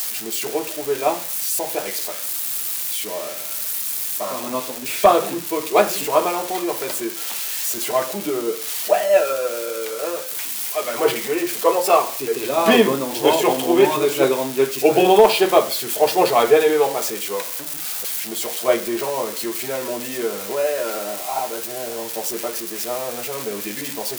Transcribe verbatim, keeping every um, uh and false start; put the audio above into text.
je me suis retrouvé là sans faire exprès. Sur, euh, pas, un, un malentendu. Pas un coup de poker. Ouais, sur un malentendu en fait. C'est sur un coup de. Ouais, euh. Ah bah moi j'ai gueulé, je fais comment ça? T'étais là, bim, bon endroit, je me suis retrouvé avec la grande gueule qui au bon moment, je sais pas, parce que franchement j'aurais bien aimé m'en passer, tu vois. Je me suis retrouvé avec des gens qui au final m'ont dit euh, ouais, euh, ah bah on pensait pas que c'était ça, machin, mais au début ils pensaient